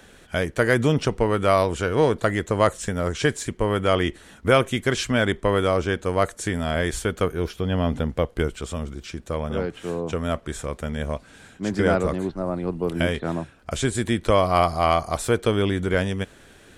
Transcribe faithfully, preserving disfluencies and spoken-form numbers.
Hej, tak aj Dunčo povedal, že o, tak je to vakcína. Všetci povedali, veľký krčméry povedal, že je to vakcína. Hej, sveto, už tu nemám ten papier, čo som vždy čítal, ňom, čo... čo mi napísal ten jeho medzinárodne uznávaný odborník, áno. A všetci títo a, a, a svetoví lídri, ani